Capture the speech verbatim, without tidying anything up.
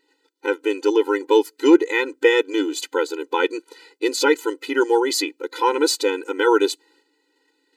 have been delivering both good and bad news to President Biden. Insight from Peter Morisi, economist and emeritus